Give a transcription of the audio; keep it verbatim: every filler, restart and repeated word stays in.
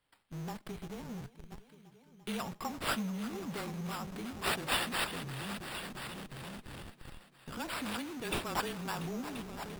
matérielle et on continue d'alimenter ce système. Refusez de choisir l'amour